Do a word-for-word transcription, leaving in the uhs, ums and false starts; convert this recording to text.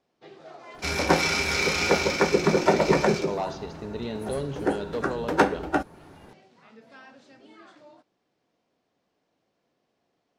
Les fal·làcies tindrien, doncs, una doble lectura.